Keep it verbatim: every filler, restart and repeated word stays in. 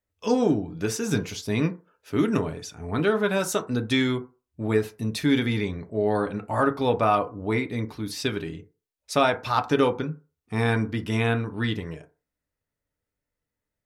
Oh, this is interesting. Food noise. I wonder if it has something to do with intuitive eating or an article about weight inclusivity. So I popped it open and began reading it.